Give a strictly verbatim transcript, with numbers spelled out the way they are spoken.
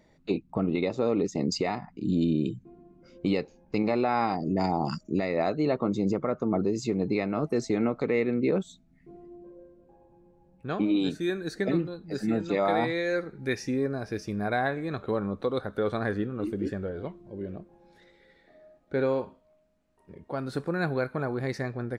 eh, cuando llegue a su adolescencia y, y ya tenga la, la, la edad y la conciencia para tomar decisiones, diga, no, decido no creer en Dios. No, y deciden, es que no, no, deciden no lleva... creer, deciden asesinar a alguien, aunque bueno, no todos los ateos son asesinos, no estoy diciendo eso, obvio no. Pero cuando se ponen a jugar con la Ouija y se dan cuenta